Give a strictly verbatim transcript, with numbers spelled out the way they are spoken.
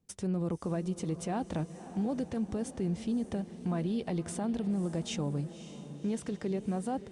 руководителя театра «Мода Темпеста Инфинита» Марии Александровны Логачевой. Несколько лет назад